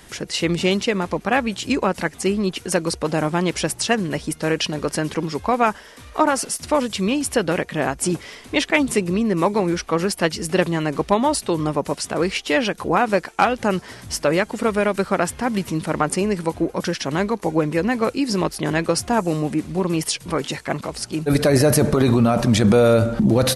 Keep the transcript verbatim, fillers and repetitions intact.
Przedsięwzięcie ma poprawić i uatrakcyjnić zagospodarowanie przestrzenne historycznego centrum Żukowa oraz stworzyć miejsce do rekreacji. Mieszkańcy gminy mogą już korzystać z drewnianego pomostu, nowo powstałych ścieżek, ławek, altan, stojaków rowerowych oraz tablic informacyjnych wokół oczyszczonego, pogłębionego i wzmocnionego stawu, mówi burmistrz Wojciech Kankowski. Rewitalizacja polega na tym, żeby